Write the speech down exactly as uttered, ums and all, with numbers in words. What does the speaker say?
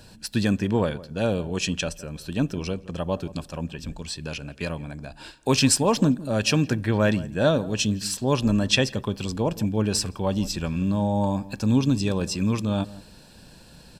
студенты и бывают, да, очень часто там, студенты уже подрабатывают на втором-третьем курсе, даже на первом иногда. Очень сложно о чем-то говорить, да, очень сложно начать какой-то разговор, тем более с руководителем, но это нужно делать, и нужно